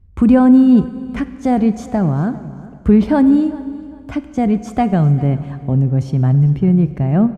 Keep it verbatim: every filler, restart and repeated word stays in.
불현이 탁자를 치다와 불현이 탁자를 치다 가운데 어느 것이 맞는 표현일까요?